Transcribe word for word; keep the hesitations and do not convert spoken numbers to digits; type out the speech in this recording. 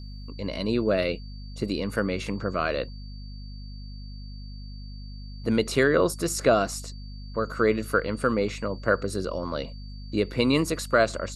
in any way to the information provided. The materials discussed were created for informational purposes only. The opinions expressed are